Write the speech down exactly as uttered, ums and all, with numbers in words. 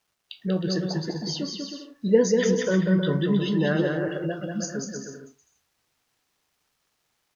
Lors de cette compétition, il inscrit un but en demi-finale à l'Arabie Saoudite.